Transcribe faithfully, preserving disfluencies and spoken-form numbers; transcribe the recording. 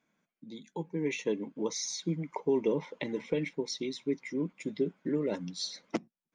The operation was soon called off and the French forces withdrew to the lowlands.